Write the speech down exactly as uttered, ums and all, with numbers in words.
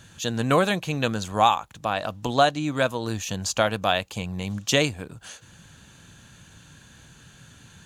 And the northern kingdom is rocked by a bloody revolution started by a king named Jehu.